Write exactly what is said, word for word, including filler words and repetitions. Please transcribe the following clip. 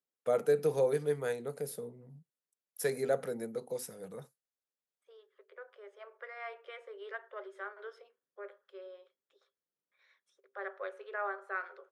Parte de tus hobbies me imagino que son seguir aprendiendo cosas, ¿verdad? Sí, yo creo que siempre hay que seguir actualizándose porque sí, sí, para poder seguir avanzando.